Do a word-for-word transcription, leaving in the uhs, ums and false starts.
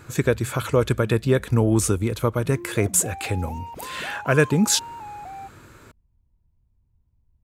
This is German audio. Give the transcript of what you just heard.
häufiger die Fachleute bei der Diagnose, wie etwa bei der Krebserkennung. Allerdings